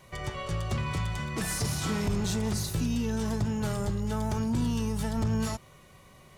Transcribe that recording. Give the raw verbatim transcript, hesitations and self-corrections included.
It's the strangest feeling, unknown even.